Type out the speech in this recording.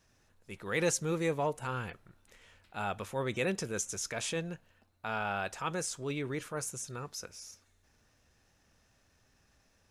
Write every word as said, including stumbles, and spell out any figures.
the greatest movie of all time. Uh, before we get into this discussion, uh, Thomas, will you read for us the synopsis?